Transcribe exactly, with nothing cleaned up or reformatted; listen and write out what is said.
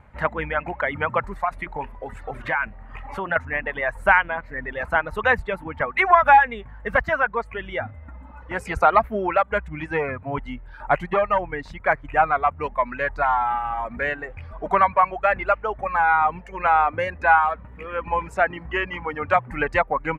itakuwa imeanguka, imeanguka tu first week of, of, of Jan. So na tunaendelea sana, tunaendelea sana. So guys, just watch out. Hii mwaka yani itacheza gospel year. Yes, yes. Alafu labda tuulize Moji. Hatujaona umeshika kijana labda ukamleta mbele. Uko na mpango gani? Labda uko na mtu una mentor, msanii mgeni mwenye unataka kutuletea kwa game